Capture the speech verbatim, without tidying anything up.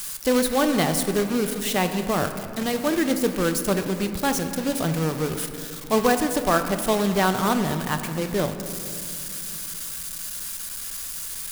There was one nest with a roof of shaggy bark, and I wondered if the birds thought it would be pleasant to live under a roof, or whether the bark had fallen down on them after they built.